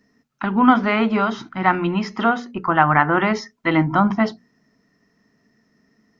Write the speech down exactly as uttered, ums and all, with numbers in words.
Algunos de ellos eran ministros y colaboradores del entonces